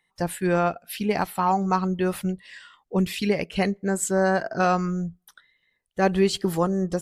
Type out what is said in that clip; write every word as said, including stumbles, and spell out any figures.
dafür viele Erfahrungen machen dürfen und viele Erkenntnisse ähm, dadurch gewonnen, dass